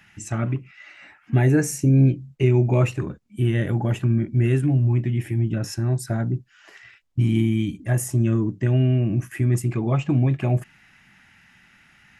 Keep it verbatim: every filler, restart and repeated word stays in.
sabe? Mas assim, eu gosto, e é, eu gosto mesmo muito de filme de ação, sabe? E assim, eu tenho um, um filme assim que eu gosto muito, que é um